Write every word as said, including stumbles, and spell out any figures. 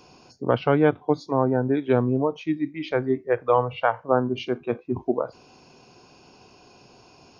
و شاید حسن آینده جمعی ما چیزی بیش از یک اقدام شهروند شرکتی خوب است.